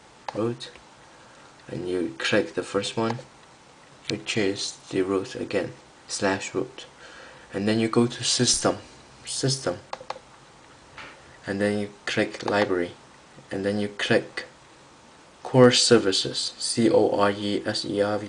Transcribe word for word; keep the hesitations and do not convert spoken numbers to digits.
root, and you click the first one, which is the root again, slash root, and then you go to system system and then you click library, and then you click core services, C O R E S E R